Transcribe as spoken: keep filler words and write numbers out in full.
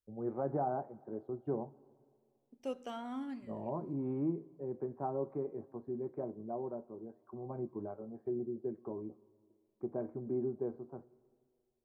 muy rayada, entre esos yo, Total. ¿no? Y he pensado que es posible que algún laboratorio, así como manipularon ese virus del COVID, ¿qué tal que un virus de esos